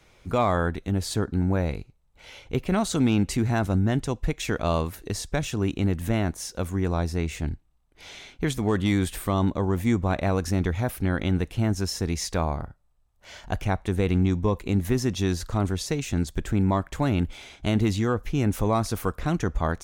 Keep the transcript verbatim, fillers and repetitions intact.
guard in a certain way. It can also mean to have a mental picture of, especially in advance of realization. Here's the word used from a review by Alexander Hefner in the Kansas City Star. A captivating new book envisages conversations between Mark Twain and his European philosopher counterparts